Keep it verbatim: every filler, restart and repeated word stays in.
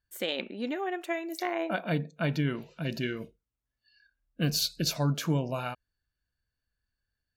Same. You know what I'm trying to say? I, I, I do. I do. It's it's hard to allow